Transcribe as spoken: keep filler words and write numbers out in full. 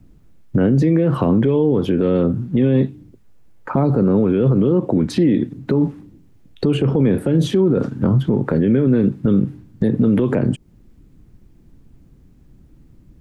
南京跟杭州，我觉得，因为它可能我觉得很多的古迹都都是后面翻修的，然后就感觉没有那那么那那么多感觉。